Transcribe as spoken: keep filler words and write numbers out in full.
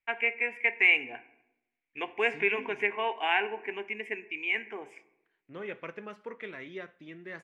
¿A qué crees que tenga? No puedes sí. pedir un consejo a algo que no tiene sentimientos. No, y aparte más porque la I A tiende a